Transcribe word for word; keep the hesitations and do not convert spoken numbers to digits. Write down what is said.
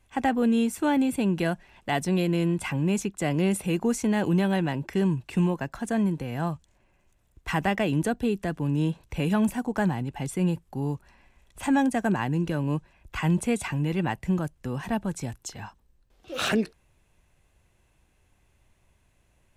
하다 보니 수완이 생겨 나중에는 장례식장을 세 곳이나 운영할 만큼 규모가 커졌는데요. 바다가 인접해 있다 보니 대형 사고가 많이 발생했고 사망자가 많은 경우 단체 장례를 맡은 것도 할아버지였죠. 한